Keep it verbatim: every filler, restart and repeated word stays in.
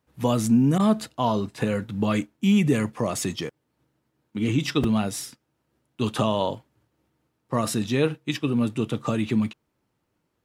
was not altered by either procedure. میگه هیچ کدوم از دوتا پروسیجر، هیچ کدوم از دوتا کاری که ما